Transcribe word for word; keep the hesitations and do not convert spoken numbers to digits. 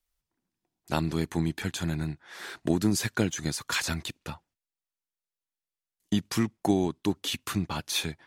남도의 봄이 펼쳐내는 모든 색깔 중에서 가장 깊다. 이 붉고 또 깊은 밭에